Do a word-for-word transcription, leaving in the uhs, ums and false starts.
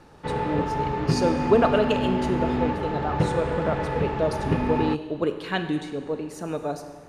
towards it. So we're not going to get into the whole thing about soy products, what it does to your body or what it can do to your body. Some of us